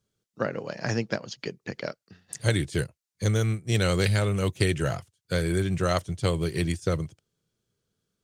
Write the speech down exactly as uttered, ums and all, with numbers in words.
right away. I think that was a good pickup. I do too. And then, you know, they had an okay draft. Uh, they didn't draft until the eighty-seventh